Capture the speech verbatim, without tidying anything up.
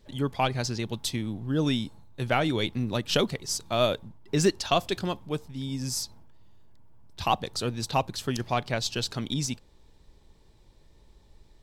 your podcast is able to really evaluate and like showcase. Uh, is it tough to come up with these topics, or these topics for your podcast just come easy?